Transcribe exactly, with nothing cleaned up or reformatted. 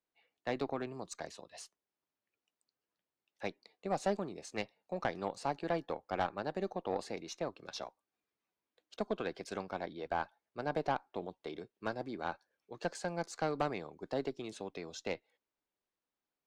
台所にも使えそうです。はい。では最後にですね、今回のサーキュライトから学べることを整理しておきましょう。一言で結論から言えば、学べたと思っている学びは、お客さんが使う場面を具体的に想定をして、